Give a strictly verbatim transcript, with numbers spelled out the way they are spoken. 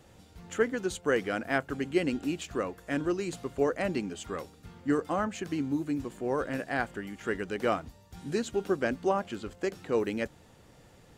Trigger the spray gun after beginning each stroke and release before ending the stroke. Your arm should be moving before and after you trigger the gun. This will prevent blotches of thick coating at